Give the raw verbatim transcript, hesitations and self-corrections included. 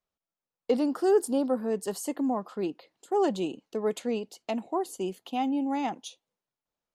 It includes neighborhoods of Sycamore Creek, Trilogy, The Retreat, and Horsethief Canyon Ranch.